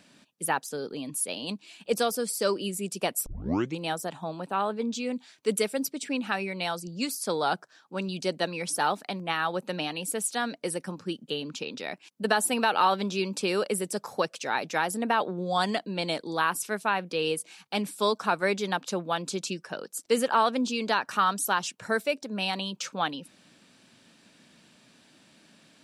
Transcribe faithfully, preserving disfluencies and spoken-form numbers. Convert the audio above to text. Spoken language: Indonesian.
is absolutely insane. It's also so easy to get worthy nails at home with Olive and June. The difference between how your nails used to look when you did them yourself and now with the Mani system is a complete game changer. The best thing about Olive and June too is it's a quick dry. Dries in about one minute, lasts for five days, and full coverage in up to one to two coats. Visit oliveandjune.com slash perfect Mani twenty.